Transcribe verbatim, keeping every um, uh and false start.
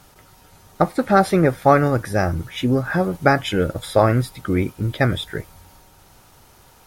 After passing her final exam she will have a Bachelor of Science degree in chemistry.